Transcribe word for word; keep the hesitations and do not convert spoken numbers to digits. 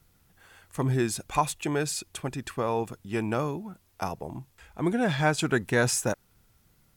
From his posthumous twenty twelve You Know album, I'm going to hazard a guess that